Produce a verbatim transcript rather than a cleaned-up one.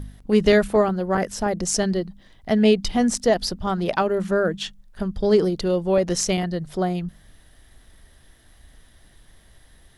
We therefore on the right side descended, and made ten steps upon the outer verge, completely to avoid the sand and flame.